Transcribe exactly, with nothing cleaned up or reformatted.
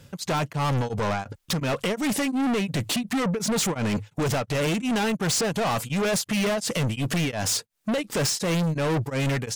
stamps dot com mobile app to mail everything you need to keep your business running with up to eighty-nine percent off U S P S and U P S. Make the same no-brainer decision